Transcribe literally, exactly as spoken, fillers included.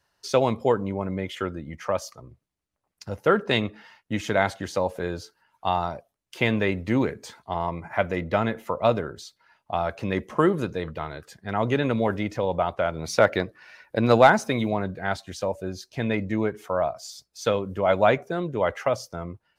so important, you want to make sure that you trust them. The third thing you should ask yourself is, uh, can they do it? Um, have they done it for others? Uh, can they prove that they've done it? And I'll get into more detail about that in a second. And the last thing you want to ask yourself is, can they do it for us? So do I like them? Do I trust them?